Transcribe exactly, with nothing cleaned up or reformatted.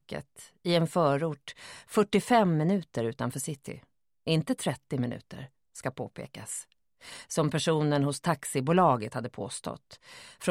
köket i en förort fyrtiofem minuter utanför city. Inte trettio minuter, ska påpekas. Som personen hos taxibolaget hade påstått.